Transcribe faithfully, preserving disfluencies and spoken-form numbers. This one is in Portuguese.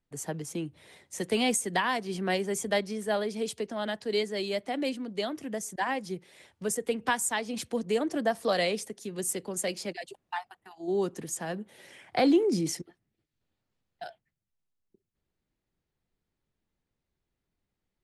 sabe assim? Você tem as cidades, mas as cidades, elas respeitam a natureza e até mesmo dentro da cidade, você tem passagens por dentro da floresta que você consegue chegar de um bairro até o outro, sabe? É lindíssimo.